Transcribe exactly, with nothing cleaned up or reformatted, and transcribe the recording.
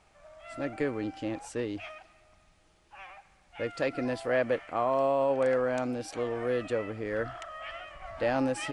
It's not good when you can't see. They've taken this rabbit all the way around this little ridge over here, down this